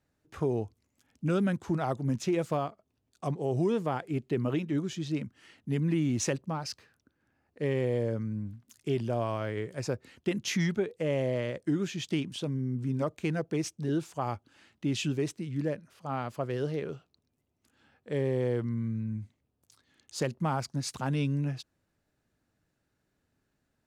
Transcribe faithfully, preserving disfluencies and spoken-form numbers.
på noget, man kunne argumentere for, om overhovedet var et uh, marint økosystem, nemlig saltmarsk. Øh, eller øh, altså den type af økosystem, som vi nok kender bedst nede fra det sydvestlige Jylland, fra, fra Vadehavet. Øh, saltmarskene, strandengene.